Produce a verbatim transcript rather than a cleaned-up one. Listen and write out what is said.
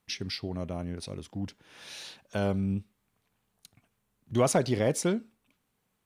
Bildschirmschoner, Daniel, ist alles gut. Ähm, du hast halt die Rätsel